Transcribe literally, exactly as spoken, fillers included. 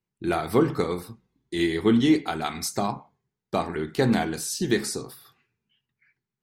La Volkhov est reliée à la Msta par le canal Siversov.